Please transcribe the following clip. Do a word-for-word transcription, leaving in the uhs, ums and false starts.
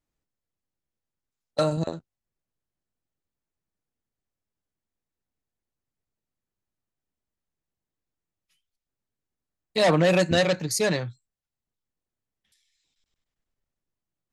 Ajá. Claro, pues no hay, re- no hay restricciones.